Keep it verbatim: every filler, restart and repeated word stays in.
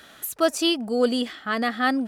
यसपछि गोली हानाहान